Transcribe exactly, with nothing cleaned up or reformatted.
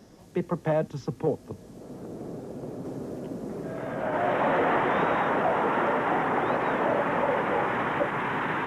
Be prepared to support them.